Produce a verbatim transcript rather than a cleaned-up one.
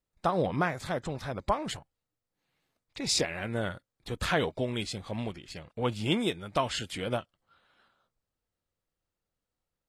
当我卖菜种菜的帮手，这显然呢就太有功利性和目的性。我隐隐的倒是觉得